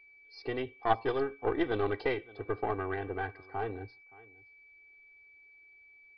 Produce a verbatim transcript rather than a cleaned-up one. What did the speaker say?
skinny, popular, or even own a cape to perform a random act of kindness.